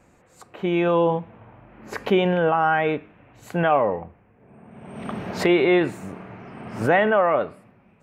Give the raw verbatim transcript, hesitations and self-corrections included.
skin, skin like snow. She is generous